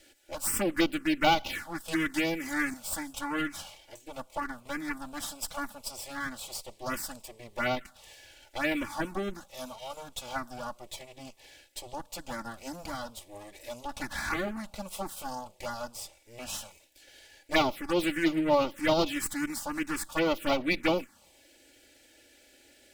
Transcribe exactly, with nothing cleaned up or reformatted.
Well, it's so good to be back with you again here in Saint George. I've been a part of many of the missions conferences here, and it's just a blessing to be back. I am humbled and honored to have the opportunity to look together in God's Word and look at how we can fulfill God's mission. Now, for those of you who are theology students, let me just clarify, we don't